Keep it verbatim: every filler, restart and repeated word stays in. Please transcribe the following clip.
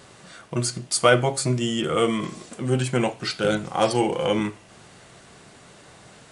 Und es gibt zwei Boxen, die ähm, würde ich mir noch bestellen. Also ähm,